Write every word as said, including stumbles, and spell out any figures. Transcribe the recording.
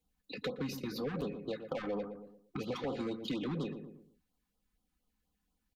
Літописні згоди, як правило, знаходили ті люди,